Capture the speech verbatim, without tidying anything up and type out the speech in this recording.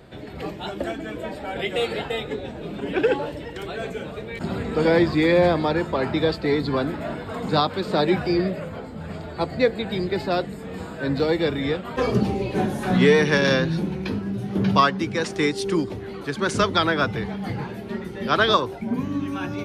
तो गाइज ये है हमारे पार्टी का स्टेज वन, जहाँ पे सारी टीम अपनी अपनी टीम के साथ एंजॉय कर रही है। ये है पार्टी का स्टेज टू, जिसमें सब गाना गाते हैं। गाना गाओ।